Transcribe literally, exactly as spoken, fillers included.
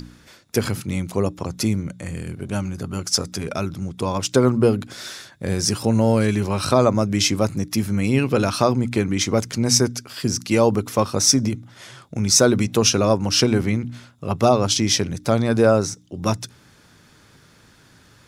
תכף נהיים כל הפרטים, וגם נדבר קצת על דמותו. הרב שטרנברג, זיכרונו לברכה, למד בישיבת נתיב מאיר, ולאחר מכן בישיבת כנסת חזקיהו בכפר חסידים. הוא ניסה לביתו של הרב משה לוין, רבה הראשי של נתניה דאז, ובת